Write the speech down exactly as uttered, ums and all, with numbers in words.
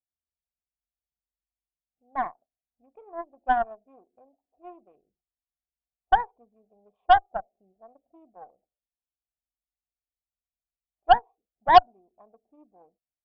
Now, you can move the camera view in three ways. First is using the shortcut keys on the keyboard. Press W on the keyboard